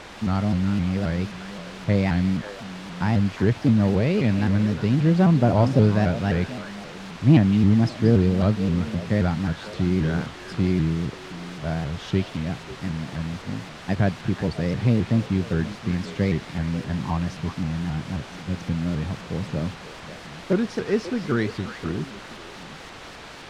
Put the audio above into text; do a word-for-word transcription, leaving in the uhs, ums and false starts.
not only like, hey, I'm I'm drifting away and I'm in the danger zone, but also that like, man, you must really love me if you care that much to yeah. to uh, shake me up. And, and I've had people say, hey, thank you for just being straight and, and honest with me, and that, that's that's been really helpful. So, but it's it's the grace of truth.